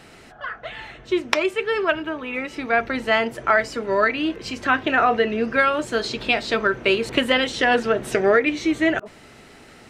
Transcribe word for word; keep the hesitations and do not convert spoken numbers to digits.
She's basically one of the leaders who represents our sorority. She's talking to all the new girls, so she can't show her face because then it shows what sorority she's in.